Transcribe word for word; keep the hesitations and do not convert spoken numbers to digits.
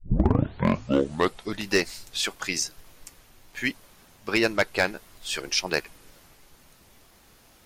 Mott Holiday, surprise. Puis Brian McCann sur une chandelle.